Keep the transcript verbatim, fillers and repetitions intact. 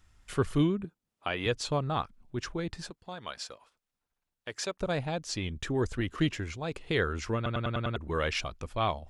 For food, I yet saw not which way to supply myself, except that I had seen two or three creatures like hares run where I shot the fowl.